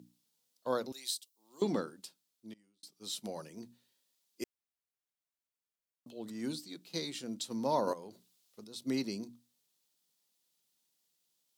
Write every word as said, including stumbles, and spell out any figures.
or at least rumored news this morning, will use the occasion tomorrow for this meeting